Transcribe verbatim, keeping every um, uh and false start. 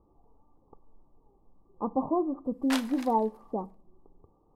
А похоже, что ты издеваешься.